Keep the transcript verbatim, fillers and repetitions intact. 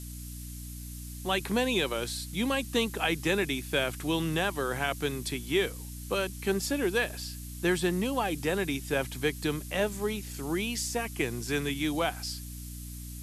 Like many of us, you might think identity theft will never happen to you. But consider this. There's a new identity theft victim every three seconds in the U S